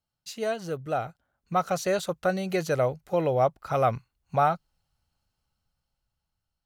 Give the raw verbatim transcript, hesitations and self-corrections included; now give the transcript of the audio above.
टेक्सिया जोबब्ला माखासे सप्तानि गेजेराव फल' आप खालाम मा।